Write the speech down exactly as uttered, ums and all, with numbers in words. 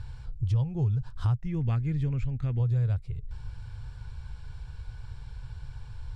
জঙ্গল হাতি ও বাঘের জনসংখ্যা বজায় রাখে।